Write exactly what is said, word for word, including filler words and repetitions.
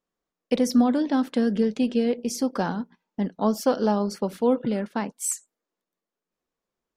It is modeled after Guilty Gear Isuka and also allows for four player fights.